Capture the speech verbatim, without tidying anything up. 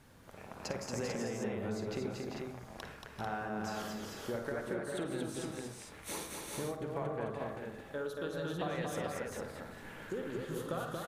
Texas A and M University. And you are graduate students. In what department? Aerospace engineering. Oh, yes, yes, yes. Really? You've got